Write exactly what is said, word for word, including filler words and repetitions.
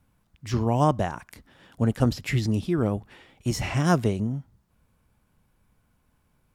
drawback when it comes to choosing a hero is having